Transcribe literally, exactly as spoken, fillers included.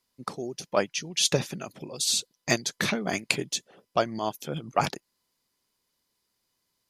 Anchored by George Stephanopoulos and co-anchored by Martha Raddatz.